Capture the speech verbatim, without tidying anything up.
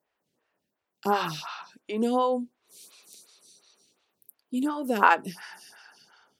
Ah, you know, you know that